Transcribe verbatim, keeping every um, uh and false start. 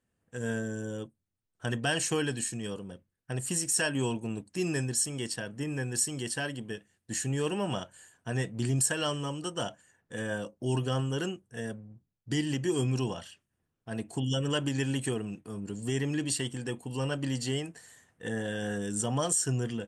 Ee, Hani ben şöyle düşünüyorum hep. Hani fiziksel yorgunluk dinlenirsin geçer, dinlenirsin geçer gibi düşünüyorum ama hani bilimsel anlamda da e, organların e, belli bir ömrü var. Hani kullanılabilirlik öm- ömrü, verimli bir şekilde kullanabileceğin e, zaman sınırlı.